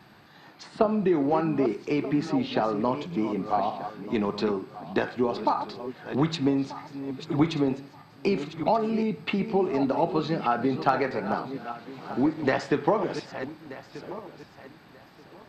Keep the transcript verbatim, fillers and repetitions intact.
Someday, one day, A P C shall not be in power, you know, till death do us part, which means, which means if only people in the opposition are being targeted now, we, there's still progress.